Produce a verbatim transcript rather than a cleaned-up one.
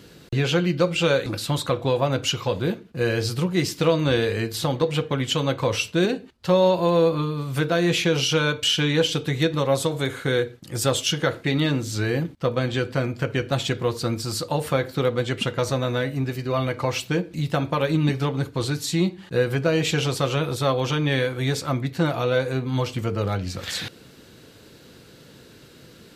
Jeżeli dobrze są skalkulowane przychody, z drugiej strony są dobrze policzone koszty, to wydaje się, że przy jeszcze tych jednorazowych zastrzykach pieniędzy to będzie ten, te piętnaście procent z O F E, które będzie przekazane na indywidualne koszty i tam parę innych drobnych pozycji. Wydaje się, że za, założenie jest ambitne, ale możliwe do realizacji.